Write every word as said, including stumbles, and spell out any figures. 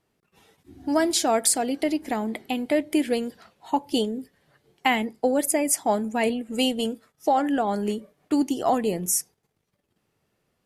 One short solitary crown entered the ring hawking an oversized horn while waving forlornly to the audience.